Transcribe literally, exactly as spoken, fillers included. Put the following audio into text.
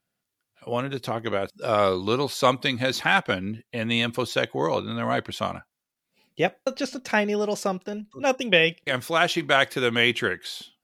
I wanted to talk about a little something has happened in the InfoSec world, in the right, Prasanna? Yep, just a tiny little something, nothing big. I'm flashing back to the Matrix